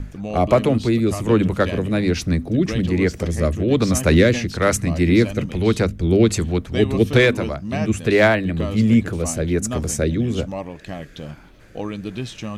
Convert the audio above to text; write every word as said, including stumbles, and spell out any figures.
А потом появился вроде бы как уравновешенный Кучма, директор завода, настоящий красный директор, плоть от плоти вот, вот, вот этого индустриального великого Советского Союза.